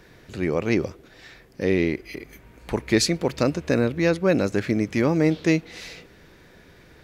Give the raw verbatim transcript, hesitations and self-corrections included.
Río arriba. Eh, ¿Por qué es importante tener vías buenas? Definitivamente